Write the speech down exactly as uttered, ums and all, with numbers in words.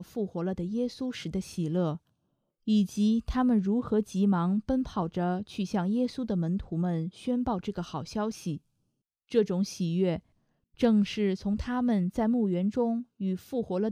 复活了的耶稣时的喜乐，以及他们如何急忙奔跑着去向耶稣的门徒们宣报这个好消息。这种喜悦正是从他们在墓园中与复活了